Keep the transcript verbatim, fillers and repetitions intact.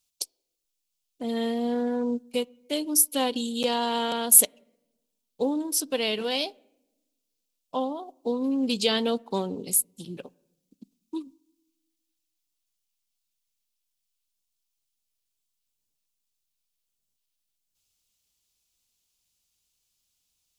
Em, ¿qué te gustaría ser? ¿Un superhéroe o un villano con estilo?